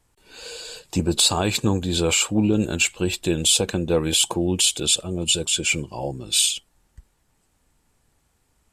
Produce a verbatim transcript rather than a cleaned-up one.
Die Bezeichnung dieser Schulen entspricht den Secondary Schools des angelsächsischen Raumes.